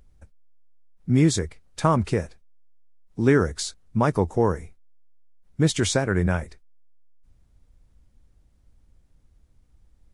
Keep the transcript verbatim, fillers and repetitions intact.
Music, Tom Kitt. Lyrics, Michael Corey. Mister Saturday Night.